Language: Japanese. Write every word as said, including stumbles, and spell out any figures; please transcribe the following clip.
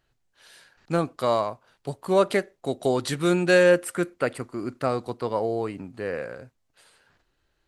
なんか、僕は結構こう自分で作った曲歌うことが多いんで、